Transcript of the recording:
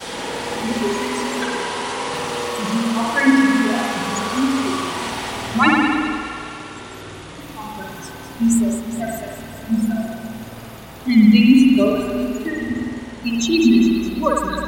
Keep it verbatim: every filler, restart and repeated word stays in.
And things go the achievement towards